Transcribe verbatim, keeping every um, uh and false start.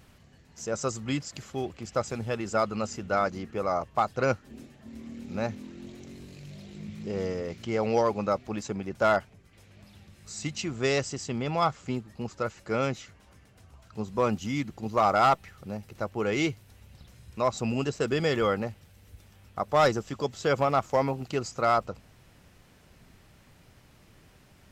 se essas blitz que, for, que está sendo realizada na cidade pela Patran, né, é, que é um órgão da Polícia Militar, se tivesse esse mesmo afinco com os traficantes, com os bandidos, com os larápios, né, que tá por aí, nossa, o mundo ia ser bem melhor, né? Rapaz, eu fico observando a forma com que eles tratam